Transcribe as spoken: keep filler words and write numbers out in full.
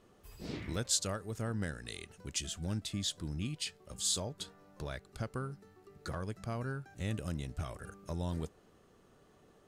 Let's start with our marinade, which is one teaspoon each of salt, black pepper, garlic powder, and onion powder, along with